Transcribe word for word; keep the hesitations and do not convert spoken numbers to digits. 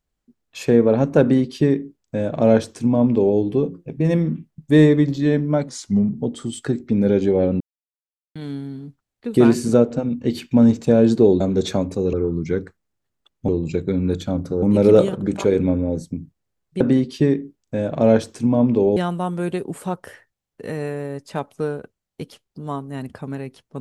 şey var. Hatta bir iki e, araştırmam da oldu. E, Benim verebileceğim maksimum otuz kırk bin lira civarında. Hmm, güzel. Gerisi zaten ekipman ihtiyacı da oldu. Hem de çantalar olacak. Olacak önünde çantalar. Onlara Peki bir da bütçe yandan ayırmam lazım. bir, Bir iki e, araştırmam da bir oldu. yandan böyle ufak e, çaplı ekipman, yani kamera ekipmanı